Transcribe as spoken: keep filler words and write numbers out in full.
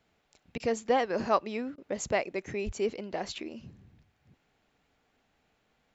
because that will help you respect the creative industry